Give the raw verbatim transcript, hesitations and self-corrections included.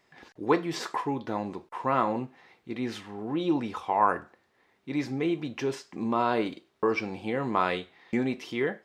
When you screw down the crown, it is really hard. It is maybe just my version here, my unit here,